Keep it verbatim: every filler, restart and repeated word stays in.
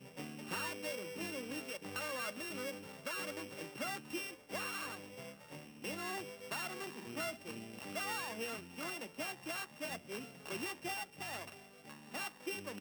I've been dealing with it, all our minerals, vitamins, and protein. Yeah! Minerals, vitamins, and protein. Go out here and join the Cat Shop Cat Feed, where your cat's health. Help keep them